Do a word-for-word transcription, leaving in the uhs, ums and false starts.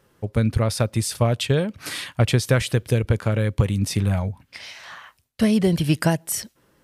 pentru a satisface aceste așteptări pe care părinții le au. Tu ai identificat